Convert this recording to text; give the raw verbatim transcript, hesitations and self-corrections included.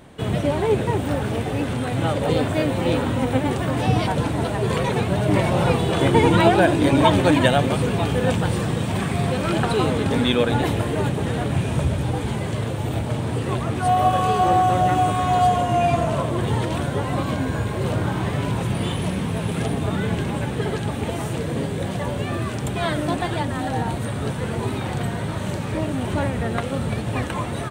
Yang ini juga di dalam, Pak. Yang di luar ini.